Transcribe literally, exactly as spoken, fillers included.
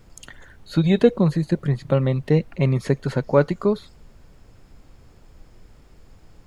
Su dieta consiste principalmente en insectos acuáticos.